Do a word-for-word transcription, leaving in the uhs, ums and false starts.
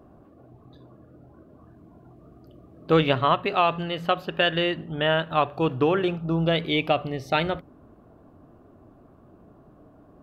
तो यहाँ पे आपने सबसे पहले मैं आपको दो लिंक दूंगा, एक आपने साइन अप